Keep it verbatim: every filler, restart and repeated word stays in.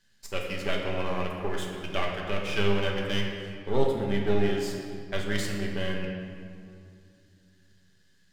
stuff he's got going on, of course, with the Doctor Duck show and everything. But ultimately, Billy is, has recently been